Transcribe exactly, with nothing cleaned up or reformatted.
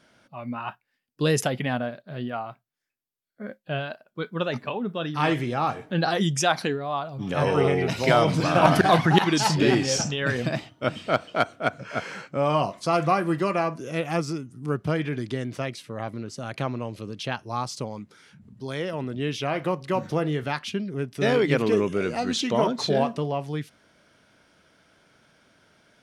I'm uh, Blair's taken out a, a uh, uh, what are they called? A bloody A V O. And uh, exactly right. I'm, no, I'm, I'm, I'm prohibited from being near him. Oh, so mate, we got um, as repeated again. Thanks for having us uh, coming on for the chat last time, Blair, on the news show. Got got plenty of action with. Uh, yeah, we got a little bit of response. You got quite yeah. the lovely.